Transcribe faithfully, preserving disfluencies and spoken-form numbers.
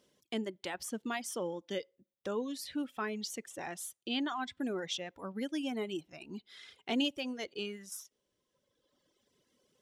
in the depths of my soul that those who find success in entrepreneurship, or really in anything, anything that is